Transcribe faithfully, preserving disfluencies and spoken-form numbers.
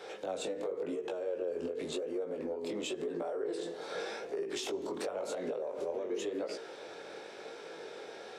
l'ancien propriétaire de la pizzeria Milwaukee, M. Bill Maris, et puis c'était au coût de quarante-cinq dollars.